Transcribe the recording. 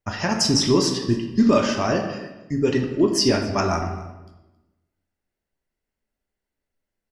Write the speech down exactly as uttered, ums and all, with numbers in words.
nach Herzenslust mit Überschall über den Ozean ballern.